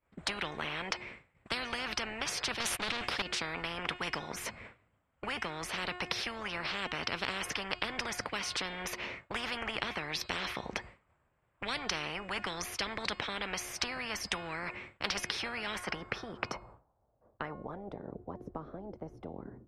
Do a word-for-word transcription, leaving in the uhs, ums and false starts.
Doodleland, there lived a mischievous little creature named Wiggles. Wiggles had a peculiar habit of asking endless questions, leaving the others baffled. One day, Wiggles stumbled upon a mysterious door, and his curiosity piqued. "I wonder what's behind this door,"